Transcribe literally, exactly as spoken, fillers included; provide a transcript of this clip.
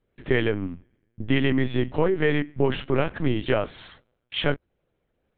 Gidelim. Dilimizi koy verip boş bırakmayacağız. Şaka.